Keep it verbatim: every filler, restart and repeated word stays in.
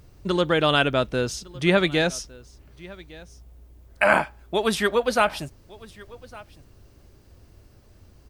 Deliberate all night about this. Deliberate Do you have a guess? Do you have a guess? Ah, what was your what was options? What was your what was options?